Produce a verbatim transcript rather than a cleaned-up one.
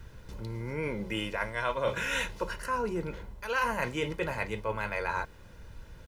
อืมดีจังครับผมปกติข้าวเย็นแล้วอาหารเย็นนี่เป็นอาหารเย็นประมาณไหนล่ะ